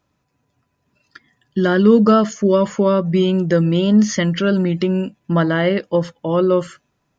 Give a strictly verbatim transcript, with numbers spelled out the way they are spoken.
Laluga Fuafua being the main central meeting Malay of all of